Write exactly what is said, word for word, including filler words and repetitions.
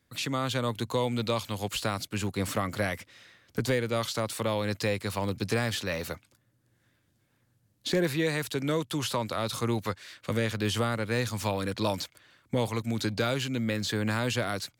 Maxima zijn ook de komende dag nog op staatsbezoek in Frankrijk. De tweede dag staat vooral in het teken van het bedrijfsleven. Servië heeft de noodtoestand uitgeroepen vanwege de zware regenval in het land. Mogelijk moeten duizenden mensen hun huizen uit.